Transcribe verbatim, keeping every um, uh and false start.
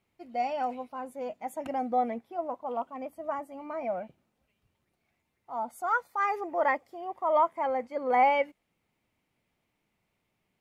A ideia, eu vou fazer essa grandona aqui, eu vou colocar nesse vasinho maior. Ó, só faz um buraquinho, coloca ela de leve.